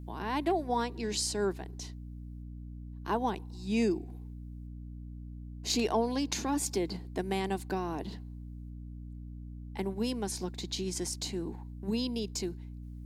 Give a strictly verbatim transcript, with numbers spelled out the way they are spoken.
Well, I don't want your servant. I want you. She only trusted the man of God. And we must look to Jesus too. We need to